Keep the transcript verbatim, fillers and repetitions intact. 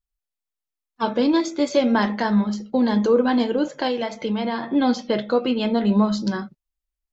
apenas desembarcamos, una turba negruzca y lastimera nos cercó pidiendo limosna.